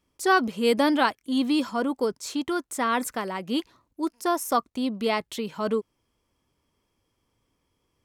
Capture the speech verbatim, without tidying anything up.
उच्च भेदन र इभीहरूको छिटो चार्जका लागि उच्च शक्ति ब्याट्रीहरू